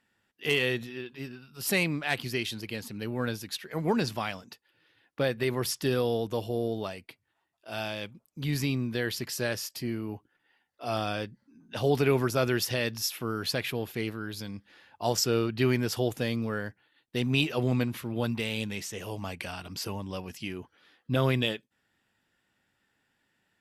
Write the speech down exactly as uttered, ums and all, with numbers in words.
it, it, it, the same accusations against him. They weren't as extreme, weren't as violent, but they were still the whole like uh, using their success to uh, hold it over others' heads for sexual favors, and also doing this whole thing where they meet a woman for one day and they say, "Oh my God, I'm so in love with you," knowing that